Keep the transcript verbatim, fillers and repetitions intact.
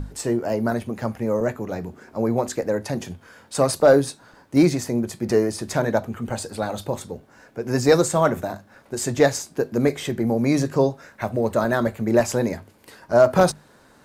to a management company or a record label, and we want to get their attention. So I suppose the easiest thing to do is to turn it up and compress it as loud as possible. But there's the other side of that that suggests that the mix should be more musical, have more dynamic and be less linear. Uh,